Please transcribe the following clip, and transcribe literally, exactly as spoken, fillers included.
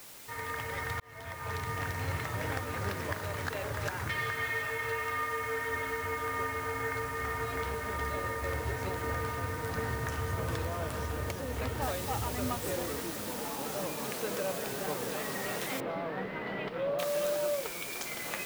animace.